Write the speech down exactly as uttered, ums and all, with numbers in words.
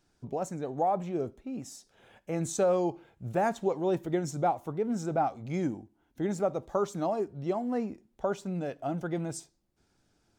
blessings. It robs you of peace. And so that's what really forgiveness is about. Forgiveness is about you. Forgiveness is about the person. The only, the only person that unforgiveness